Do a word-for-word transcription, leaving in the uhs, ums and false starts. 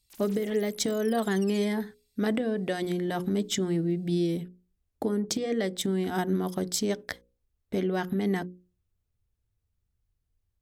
Obedo laco lok angea ma dong odonyo i lok me cung i wi biye kun tye lacung i ot moko cik pi lwak me